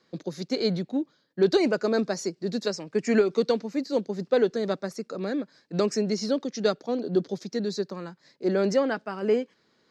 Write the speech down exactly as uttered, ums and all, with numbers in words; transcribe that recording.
en profiter. Et du coup, le temps, il va quand même passer, de toute façon. Que tu le, que t'en profites ou t'en profites pas, le temps, il va passer quand même. Donc, c'est une décision que tu dois prendre de profiter de ce temps-là. Et lundi, on a parlé